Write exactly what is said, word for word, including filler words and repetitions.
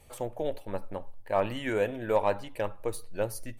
sont contre maintenant, car l'I E N leur a dit qu'un poste d'instituteur